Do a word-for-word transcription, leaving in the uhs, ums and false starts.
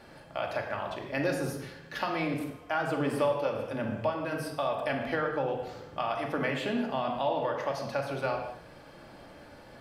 uh, technology. And this is coming as a result of an abundance of empirical uh, information on all of our trusted testers out